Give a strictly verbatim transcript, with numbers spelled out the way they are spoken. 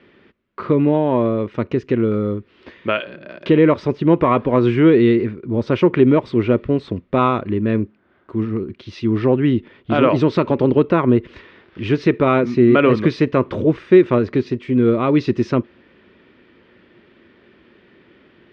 comment, enfin, euh, qu'est-ce qu'elle, euh, bah, quel est leur sentiment par rapport à ce jeu, et bon, sachant que les mœurs au Japon sont pas les mêmes qu'ici aujourd'hui. Ils, Alors, ont, ils ont cinquante ans de retard, mais je sais pas. C'est, est-ce que c'est un trophée, enfin, est-ce que c'est une, ah oui, c'était sympa.